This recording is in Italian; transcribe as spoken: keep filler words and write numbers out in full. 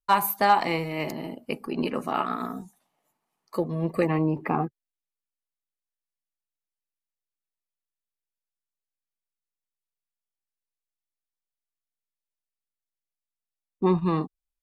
basta e, e quindi lo fa comunque in ogni caso. Mhm.